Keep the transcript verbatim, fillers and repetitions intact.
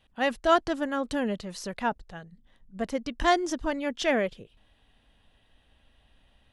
I have thought of an alternative, Sir Captain, but it depends upon your charity.